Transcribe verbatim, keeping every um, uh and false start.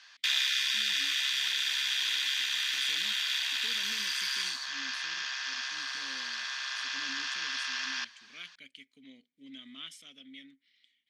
Es como una mezcla de cosas que, que, que hacemos, pero también existen en el sur, por ejemplo, se come mucho lo que se llama las churrascas, que es como una masa también